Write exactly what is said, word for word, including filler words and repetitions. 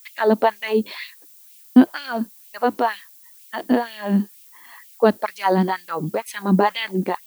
Kalau pandai heeh, nggak apa-apa. Heeh. Kuat perjalanan dompet sama badan, Kak.